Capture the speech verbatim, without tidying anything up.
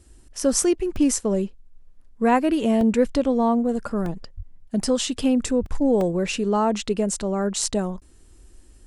So sleeping peacefully, Raggedy Ann drifted along with the current until she came to a pool where she lodged against a large stone.